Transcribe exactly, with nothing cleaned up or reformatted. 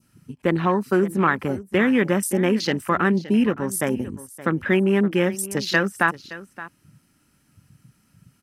Then Whole Foods Market. They're your destination for unbeatable savings, from premium gifts to showstop.